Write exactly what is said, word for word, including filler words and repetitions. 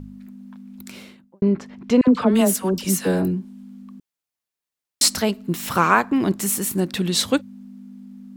Und dann kommen ja so diese anstrengenden Fragen und das ist natürlich rück